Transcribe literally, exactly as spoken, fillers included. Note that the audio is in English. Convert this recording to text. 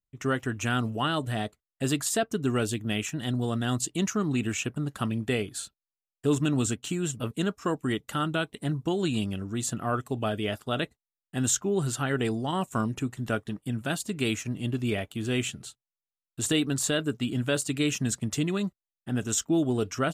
Director John Wildhack has accepted the resignation and will announce interim leadership in the coming days. Hillsman was accused of inappropriate conduct and bullying in a recent article by The Athletic, and the school has hired a law firm to conduct an investigation into the accusations. The statement said that the investigation is continuing and that the school will address